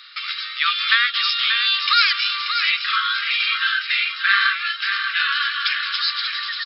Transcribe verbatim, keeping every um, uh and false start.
Your Majesty, they call me the big bad.